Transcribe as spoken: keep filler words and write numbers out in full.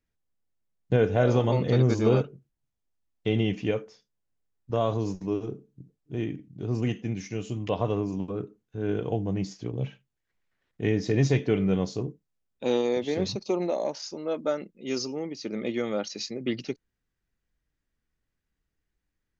Evet, her O- zaman Onu en talep ediyorlar. hızlı, en iyi fiyat, daha hızlı, e, hızlı gittiğini düşünüyorsun, daha da hızlı e, olmanı istiyorlar. E, senin sektöründe nasıl Ee, benim işlerin? sektörümde aslında ben yazılımı bitirdim Ege Üniversitesi'nde. Bilgi